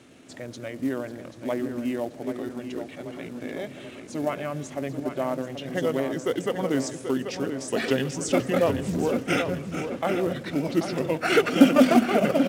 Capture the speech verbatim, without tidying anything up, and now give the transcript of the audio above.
Scandinavia, and later in the year I'll probably go over and do a campaign there. So right now I'm just having all the data in terms of where... Is that, is that one of those free trips like James was talking about before? I work a lot as well.